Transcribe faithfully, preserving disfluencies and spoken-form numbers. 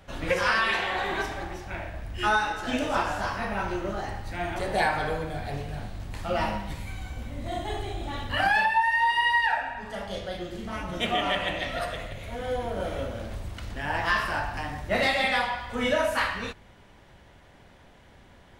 ไม่ใช่ไม่ใช่จริงหรือเปล่าสักให้พลังดูด้วยใช่ครับเจ๊แต่มาดูหน่อยอันนี้หน่อยเท่าไหร่กูจะเก็บไปดูที่บ้านมึงเท่าไหร่เออนะครับสักกันเดี๋ยวเดี๋ยวเดี๋ยวคุยเรื่องสักนี้